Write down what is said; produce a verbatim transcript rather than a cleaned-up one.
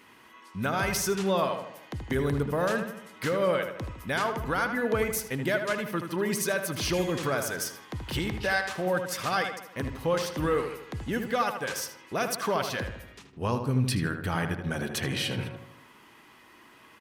Nice and low. Feeling the burn? Good. Now grab your weights and get ready for three sets of shoulder presses. Keep that core tight and push through. You've got this. Let's crush it. Welcome to your guided meditation.